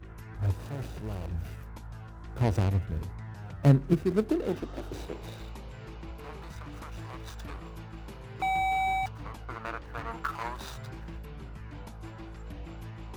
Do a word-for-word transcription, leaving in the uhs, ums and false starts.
my first love calls out of me. And if you lived in Asia Pacific,